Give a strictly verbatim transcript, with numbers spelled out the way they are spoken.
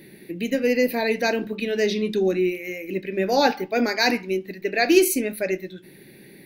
vi dovete fare aiutare un pochino dai genitori le prime volte, poi magari diventerete bravissimi e farete tutto.